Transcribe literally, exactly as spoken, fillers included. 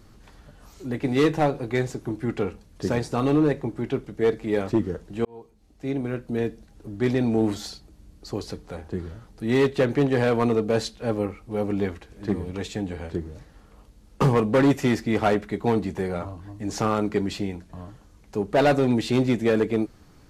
लेकिन ये था अगेंस्ट कंप्यूटर। साइंसदानों ने एक कंप्यूटर प्रिपेयर किया जो तीन मिनट में बिलियन मूव्स सोच सकता है। ठीक है। तो ये चैंपियन जो है one of the best ever who ever lived, Russian जो है। ठीक है। और बड़ी थी इसकी हाइप के कौन जीतेगा, इंसान के मशीन। तो पहला तो मशीन जीत गया, लेकिन